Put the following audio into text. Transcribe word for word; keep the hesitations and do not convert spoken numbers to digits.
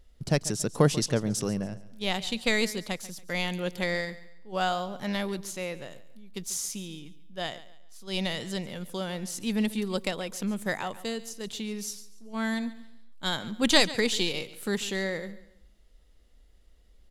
Texas. Of course she's covering Selena. Yeah, she carries the Texas brand with her well, and I would say that you could see that Selena is an influence, even if you look at like some of her outfits that she's worn, um, which I appreciate for sure.